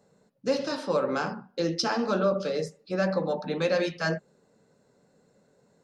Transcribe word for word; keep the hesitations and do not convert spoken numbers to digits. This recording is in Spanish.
De esta forma, el Chango López queda como primer habitante